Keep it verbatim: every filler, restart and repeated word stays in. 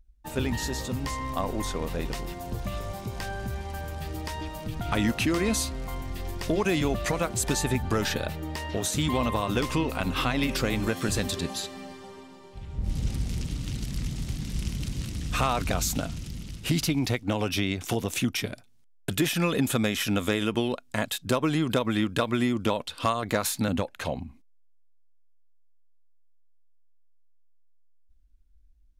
Filling systems are also available. Are you curious? Order your product-specific brochure or see one of our local and highly trained representatives. Haargassner, heating technology for the future. Additional information available at w w w dot haargassner dot com.